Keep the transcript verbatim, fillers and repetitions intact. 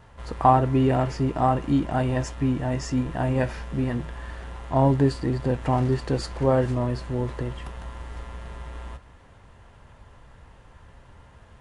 So R B, R C, R E, I S P, I C, I F, B, and all this is the transistor squared noise voltage.